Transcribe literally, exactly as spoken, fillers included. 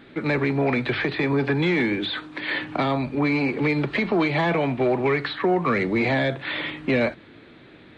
Every morning to fit in with the news. Um, we, I mean, the people we had on board were extraordinary. We had, you know,